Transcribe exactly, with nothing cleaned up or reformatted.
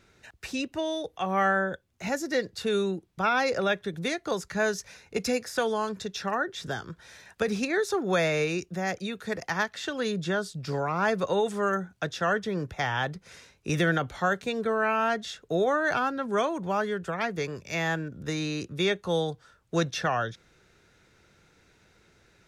People are hesitant to buy electric vehicles because it takes so long to charge them. But here's a way that you could actually just drive over a charging pad, either in a parking garage or on the road while you're driving, and the vehicle would charge.